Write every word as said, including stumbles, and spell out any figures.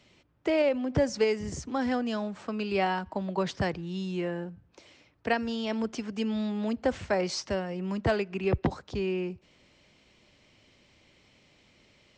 Ter muitas vezes uma reunião familiar como gostaria, para mim é motivo de muita festa e muita alegria, porque